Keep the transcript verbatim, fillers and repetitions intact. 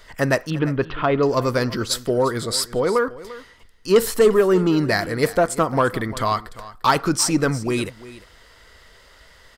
and that even the title of Avengers four is a spoiler, if they really mean that, and if that's not marketing talk, I could see them waiting.